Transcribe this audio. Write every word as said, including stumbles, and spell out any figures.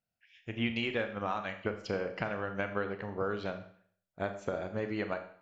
If you need a mnemonic just to kind of remember the conversion, that's uh, maybe you might